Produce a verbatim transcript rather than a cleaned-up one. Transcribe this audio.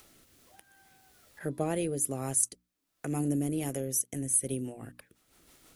Her body was lost among the many others in the city morgue.